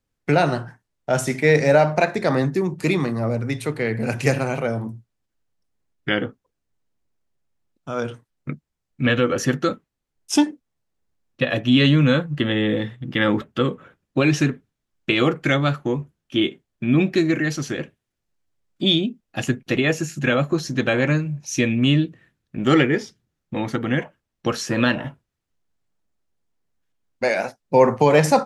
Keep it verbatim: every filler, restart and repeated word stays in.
plana. Así que era prácticamente un crimen haber dicho que, que la Tierra era redonda. Claro. A ver. Me toca, ¿cierto? Sí. Ya, aquí hay una que me, que me gustó. ¿Cuál es el peor trabajo que nunca querrías hacer? Y aceptarías ese trabajo si te pagaran cien mil dólares, vamos a poner, por semana. Veas, por, por esa